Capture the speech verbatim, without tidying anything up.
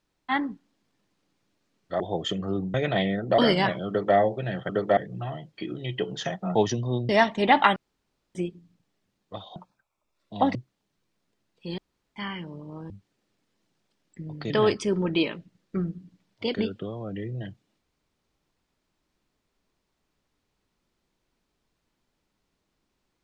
Anh. Rồi Hồ Xuân Hương, mấy cái này đâu Ồ, thế đáng à? mẹo được đâu, cái này phải được đại nói kiểu như chuẩn xác á. Hồ Xuân Hương. Thế à? Thế đáp án gì? Ờ. Ờ. Ồ, thế sai rồi. Ừ, Ok tôi nè, bị trừ một điểm. Ừ, tiếp ok đi. tôi vào đi nè.